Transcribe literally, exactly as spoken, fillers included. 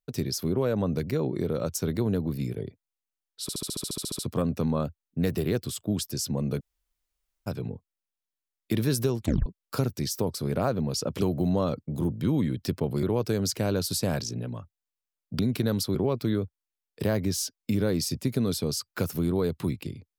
moterys vairuoja mandagiau ir atsargiau negu vyrai. Suprantama, nederėtų skųstis mandagiavimu. Ir vis dėlto kartais toks vairavimas dauguma grubiųjų tipo vairuotojams kelia susierzinimą. Aplinkiniams vairuotojų regis yra įsitikinusios, kad vairuoja puikiai.